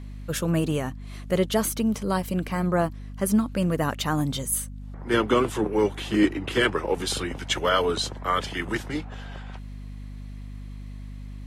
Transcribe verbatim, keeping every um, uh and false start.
social media, that adjusting to life in Canberra has not been without challenges. Now I'm going for a walk here in Canberra. Obviously the chihuahuas aren't here with me.